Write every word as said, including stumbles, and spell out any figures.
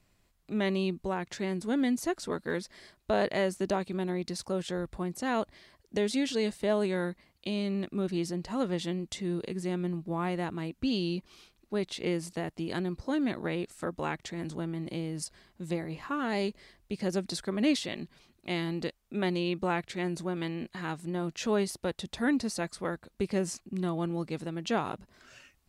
many Black trans women sex workers, but as the documentary Disclosure points out, there's usually a failure in movies and television to examine why that might be, which is that the unemployment rate for Black trans women is very high because of discrimination. And many Black trans women have no choice but to turn to sex work because no one will give them a job.